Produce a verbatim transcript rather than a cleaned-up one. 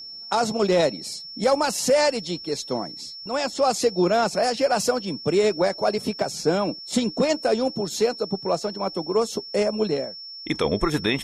as mulheres. E é uma série de questões. Não é só a segurança, é a geração de emprego, é a qualificação. cinquenta e um por cento da população de Mato Grosso é mulher. Então, o presidente